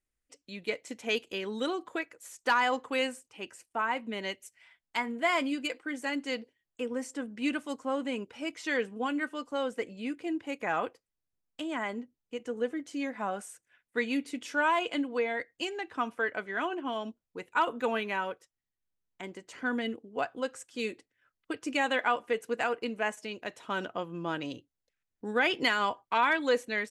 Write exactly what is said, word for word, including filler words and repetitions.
You get to take a little quick style quiz, takes five minutes, and then you get presented a list of beautiful clothing, pictures, wonderful clothes that you can pick out and get delivered to your house for you to try and wear in the comfort of your own home without going out, and determine what looks cute, put together outfits without investing a ton of money. Right now, our listeners